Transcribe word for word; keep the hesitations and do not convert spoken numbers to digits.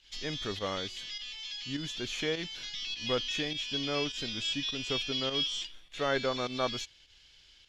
improvise. Use the shape, but change the notes and the sequence of the notes. Try it on another